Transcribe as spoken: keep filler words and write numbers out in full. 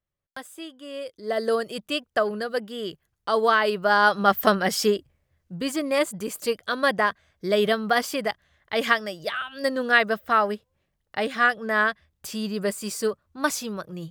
ꯃꯁꯤꯒꯤ ꯂꯂꯣꯟ ꯏꯇꯤꯛ ꯇꯧꯅꯕꯒꯤ ꯑꯋꯥꯏꯕ ꯃꯐꯝ ꯑꯁꯤ ꯕꯤꯖꯤꯅꯦꯁ ꯗꯤꯁꯇ꯭ꯔꯤꯛ ꯑꯃꯗ ꯂꯩꯔꯝꯕ ꯑꯁꯤꯗ ꯑꯩꯍꯥꯛꯅ ꯌꯥꯝꯅ ꯅꯨꯡꯉꯥꯏꯕ ꯐꯥꯎꯏ ꯫ ꯑꯩꯍꯥꯛꯅ ꯊꯤꯔꯤꯕꯁꯤꯁꯨ ꯃꯁꯤꯃꯛꯅꯤ ꯫